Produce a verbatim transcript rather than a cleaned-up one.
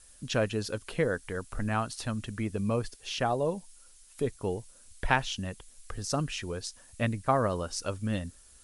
judges of character pronounced him to be the most shallow, fickle, passionate, presumptuous, and garrulous of men.